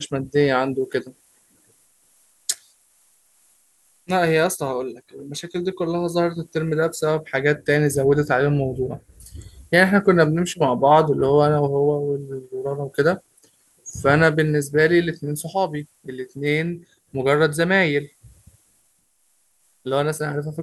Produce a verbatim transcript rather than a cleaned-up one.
مش مادية عنده كده. لا هي اصلا هقول لك المشاكل دي كلها ظهرت الترم ده بسبب حاجات تاني زودت عليه الموضوع. يعني احنا كنا بنمشي مع بعض اللي هو انا وهو ورانا وكده. فانا بالنسبة لي الاتنين صحابي الاتنين مجرد زمايل اللي هو ناس انا عارفها في